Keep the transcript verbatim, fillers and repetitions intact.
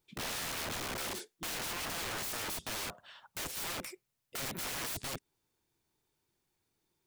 I think it